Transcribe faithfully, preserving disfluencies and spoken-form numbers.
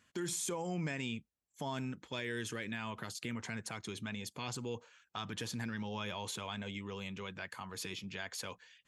there's so many fun players right now across the game. We're trying to talk to as many as possible. Uh, but Justin Henry Malloy also, I know you really enjoyed that conversation, Jack. So